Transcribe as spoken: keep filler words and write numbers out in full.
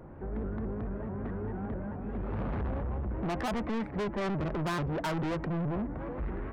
Nakladatelství Film uvádí audioknihu